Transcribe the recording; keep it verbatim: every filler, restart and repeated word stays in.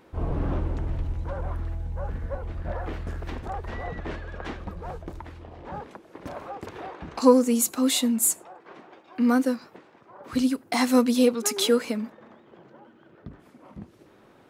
All these potions. Mother, will you ever be able to cure him?